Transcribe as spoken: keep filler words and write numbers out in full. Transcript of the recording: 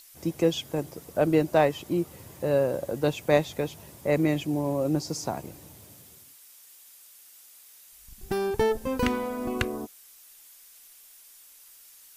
portanto, ambientais e uh, das pescas é mesmo necessária.